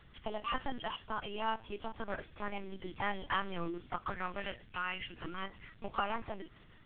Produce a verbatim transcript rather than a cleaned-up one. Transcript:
على حسب الإحصائيات هي تعتبر إستراليا من البلدان الآمنة والمستقرة وبدأت تعايش الأمان مقارنة